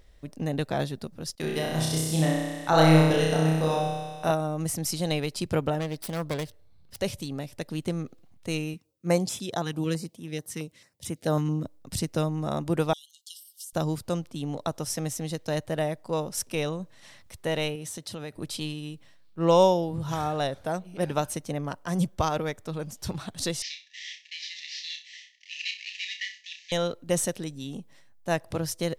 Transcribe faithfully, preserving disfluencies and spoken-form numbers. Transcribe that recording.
nedokážu to prostě udělat, naštěstí ne. Ale jo, byly tam jako, uh, myslím si, že největší problémy většinou byly v, v těch týmech, takový ty, ty menší, ale důležitý věci při tom, při tom budování vztahů v tom týmu a to si myslím, že to je teda jako skill, který se člověk učí dlouhá léta. Ve dvaceti nemá ani páru, jak tohle to má řešit. Když měl deset lidí, tak prostě